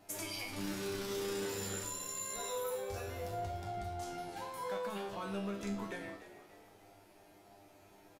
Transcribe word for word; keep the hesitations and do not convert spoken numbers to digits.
काका hall number तीन कुठे आहे?